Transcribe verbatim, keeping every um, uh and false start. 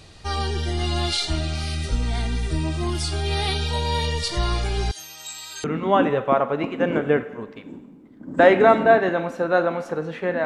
رونوالي د پاره په دې کې د نلړ پروتي ډایګرام دا د زموږ سره د زموږ سره څه شی